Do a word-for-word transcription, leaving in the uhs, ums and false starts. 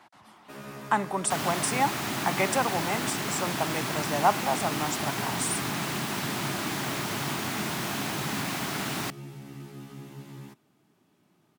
En conseqüència, aquests arguments són també traslladables al nostre cas.